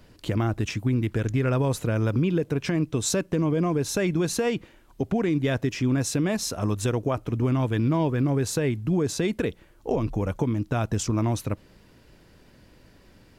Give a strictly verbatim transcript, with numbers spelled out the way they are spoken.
Chiamateci quindi per dire la vostra al mille trecento sette nove nove sei due sei oppure inviateci un sms allo zero quattro due nove nove nove sei due sei tre o ancora commentate sulla nostra